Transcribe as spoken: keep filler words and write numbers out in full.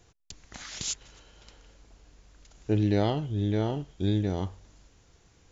ля ля ля